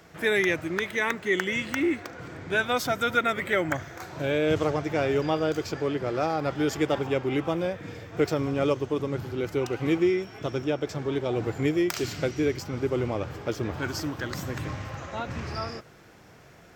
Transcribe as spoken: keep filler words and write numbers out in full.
Για την νίκη, αν και λίγοι, δεν δώσατε ούτε ένα δικαίωμα. Ε, πραγματικά η ομάδα έπαιξε πολύ καλά. Αναπλήρωσε και τα παιδιά που λείπανε. Παίξαμε με μυαλό από το πρώτο μέχρι το τελευταίο παιχνίδι. Τα παιδιά παίξαν πολύ καλό παιχνίδι και συγχαρητήρια και στην αντίπαλη ομάδα. Ευχαριστούμε. Ευχαριστούμε. Καλή συνέχεια.